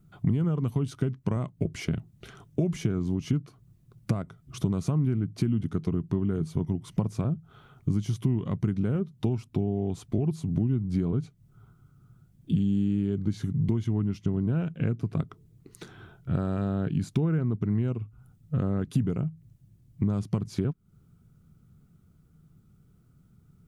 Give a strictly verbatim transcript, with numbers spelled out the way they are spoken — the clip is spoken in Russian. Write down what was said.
Мне, наверное, хочется сказать про общее. Общее звучит так, что на самом деле те люди, которые появляются вокруг спорца, зачастую определяют то, что спортс будет делать. И до, сих, до сегодняшнего дня это так. Э, история, например, э, Кибера на спорте.